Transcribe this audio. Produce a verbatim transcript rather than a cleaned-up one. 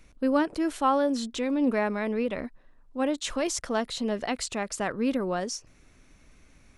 We went through Follen's German grammar and Reader. What a choice collection of extracts that Reader was.